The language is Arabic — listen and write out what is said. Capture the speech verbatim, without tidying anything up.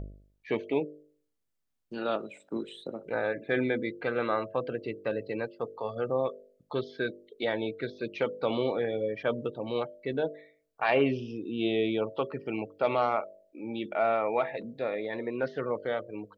شفتوا؟ لا مش شفتوش الصراحة. آه، الفيلم بيتكلم عن فترة الثلاثينات في القاهرة. قصة يعني قصة شاب طموح، آه، شاب طموح كده، عايز ي- يرتقي في المجتمع، يبقى واحد يعني من الناس الرافعة في المجتمع.